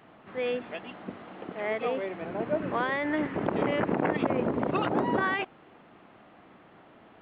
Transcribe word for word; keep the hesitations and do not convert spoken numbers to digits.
See. Ready? Ready. Oh, wait a minute. I got it. One, two, three. Fly.